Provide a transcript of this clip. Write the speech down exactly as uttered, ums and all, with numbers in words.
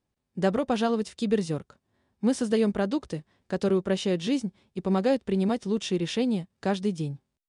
Добро пожаловать в Киберзерк. Мы создаем продукты, которые упрощают жизнь и помогают принимать лучшие решения каждый день.